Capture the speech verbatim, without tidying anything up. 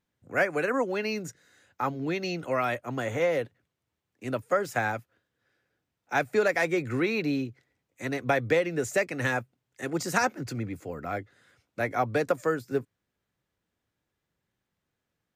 right? Whatever winnings I'm winning or I, I'm ahead in the first half, I feel like I get greedy and it, by betting the second half, and which has happened to me before, dog. Like, I'll bet the first... The,